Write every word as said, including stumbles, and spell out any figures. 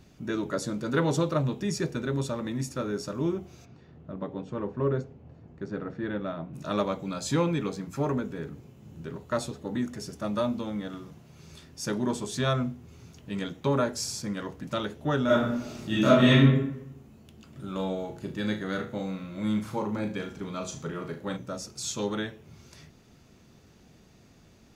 de Educación. Tendremos otras noticias, tendremos a la ministra de Salud, Alba Consuelo Flores, que se refiere a la, a la vacunación y los informes de, de los casos COVID que se están dando en el Seguro Social, en el tórax, en el Hospital Escuela, y también lo que tiene que ver con un informe del Tribunal Superior de Cuentas sobre